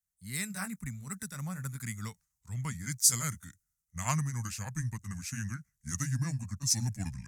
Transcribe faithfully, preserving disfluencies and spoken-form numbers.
ஏன் தான் இப்படி முரட்டுத்தனமா நடந்துக்கிறீங்களோ? ரொம்ப எரிச்சலா இருக்கு. நானும் என்னோட ஷாப்பிங் பத்தின விஷயங்கள் எதையுமே உங்ககிட்ட சொல்ல போறதில்ல.